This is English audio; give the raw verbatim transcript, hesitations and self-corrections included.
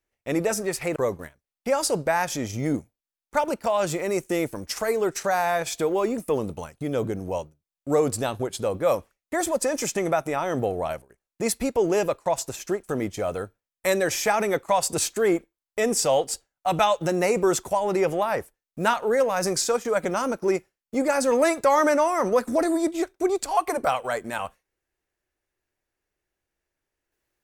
And he doesn't just hate a program. He also bashes you. Probably calls you anything from trailer trash to, well, you can fill in the blank. You know good and well the roads down which they'll go. Here's what's interesting about the Iron Bowl rivalry. These people live across the street from each other, and they're shouting across the street insults about the neighbor's quality of life, not realizing socioeconomically, you guys are linked arm in arm. Like, what are you, what are you talking about right now?